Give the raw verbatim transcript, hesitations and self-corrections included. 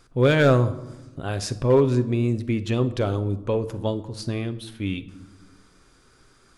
Well, I suppose it means be jumped on with both of Uncle Sam's feet.